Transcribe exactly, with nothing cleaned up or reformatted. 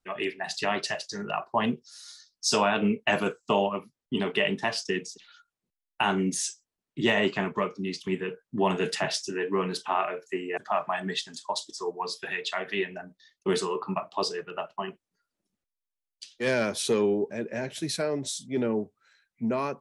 not even S T I testing at that point. So I hadn't ever thought of, you know, getting tested. And yeah, he kind of broke the news to me that one of the tests that they'd run as part of the uh, part of my admission into hospital was for H I V, and then the result would come back positive at that point. Yeah, so it actually sounds, you know, not